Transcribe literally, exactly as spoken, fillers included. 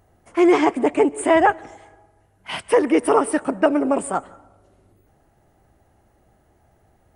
انا هكذا كنتسارى حتى لقيت راسي قدام المرصى.